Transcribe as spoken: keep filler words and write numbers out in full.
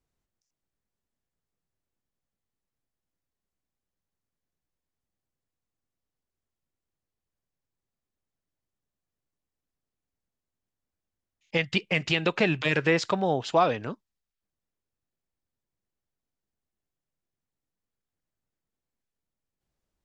Enti- entiendo que el verde es como suave, ¿no?